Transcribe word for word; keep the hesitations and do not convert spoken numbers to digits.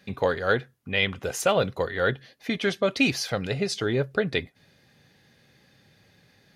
The courtyard, named the Sellon Courtyard, features motifs from the history of printing.